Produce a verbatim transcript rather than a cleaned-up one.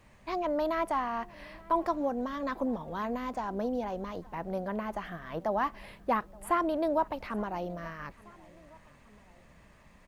ถ้างั้นไม่น่าจะต้องกังวลมากนะคุณหมอว่าน่าจะไม่มีอะไรมากอีกแป๊บนึงก็น่าจะหายแต่ว่าอยากทราบนิดนึงว่าไปทำอะไรมา